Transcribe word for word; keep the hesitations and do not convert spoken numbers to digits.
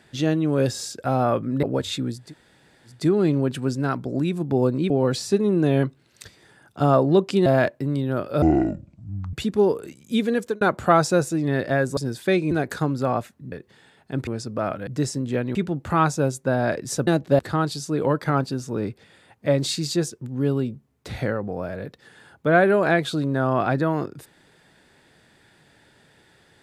Genuous, um, what she was do doing, which was not believable. And even or sitting there, uh, looking at, and you know, uh, people, even if they're not processing it as, as faking, that comes off and people about it, disingenuous. People process that, that consciously or consciously, and she's just really terrible at it. But I don't actually know. I don't.